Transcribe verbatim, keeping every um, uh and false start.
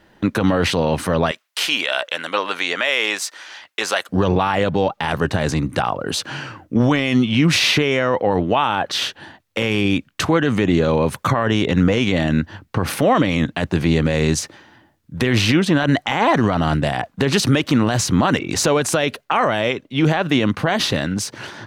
commercial for like Kia in the middle of the V M As is like reliable advertising dollars. When you share or watch a Twitter video of Cardi and Megan performing at the V M As, there's usually not an ad run on that. They're just making less money. So it's like, all right, you have the impressions,